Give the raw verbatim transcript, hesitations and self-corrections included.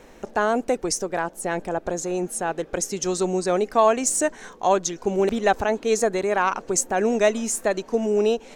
Importante, questo grazie anche alla presenza del prestigioso Museo Nicolis. Oggi il comune Villafranchese aderirà a questa lunga lista di comuni